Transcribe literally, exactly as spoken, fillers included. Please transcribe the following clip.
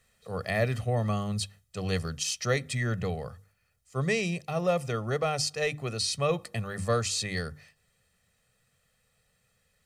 or added hormones delivered straight to your door. For me, I love their ribeye steak with a smoke and reverse sear.